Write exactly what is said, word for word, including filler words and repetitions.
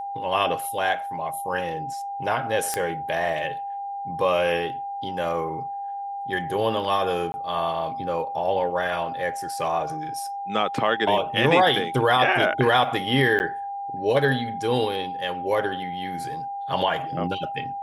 a lot of flack from my friends, not necessarily bad, but you know, you're doing a lot of um, you know, all around exercises. Not targeting Uh, you're right. anything. Throughout the Yeah. throughout the year, what are you doing and what are you using? I'm like, Yep. nothing.